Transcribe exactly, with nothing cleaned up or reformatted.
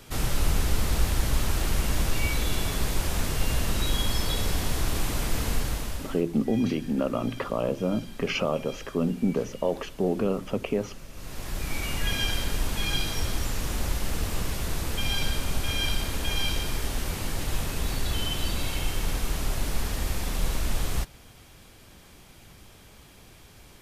Treten umliegender Landkreise geschah das Gründen des Augsburger Verkehrs